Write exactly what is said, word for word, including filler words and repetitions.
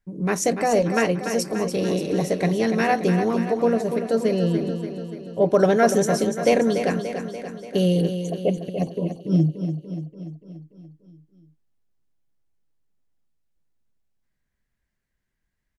más cerca del mar, entonces como que la cercanía al mar atenúa un poco los efectos del, o por lo menos la sensación térmica. Eh,